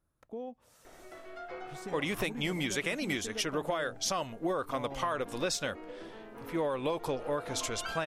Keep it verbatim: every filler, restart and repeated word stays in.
Or do you think new music, any music, should require some work on the part of the listener? If your local orchestra's playing